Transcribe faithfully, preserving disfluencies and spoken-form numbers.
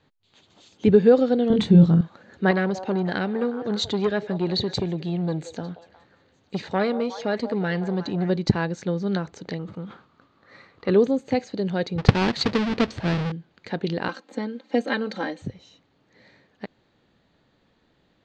Liebe Hörerinnen und Hörer, mein Name ist Pauline Amelung und ich studiere Evangelische Theologie in Münster. Ich freue mich, heute gemeinsam mit Ihnen über die Tageslosung nachzudenken. Der Losungstext für den heutigen Tag steht im Buch der Psalmen, Kapitel achtzehn, Vers einunddreißig.